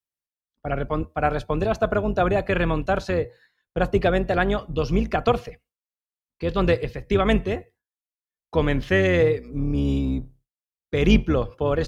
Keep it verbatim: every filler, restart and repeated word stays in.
Para, para responder a esta pregunta habría que remontarse prácticamente al año dos mil catorce, que es donde efectivamente comencé mi periplo por